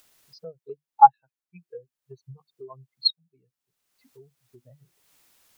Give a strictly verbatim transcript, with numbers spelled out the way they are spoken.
Historically, I have triggered does not belong to Soviet political Bavaria.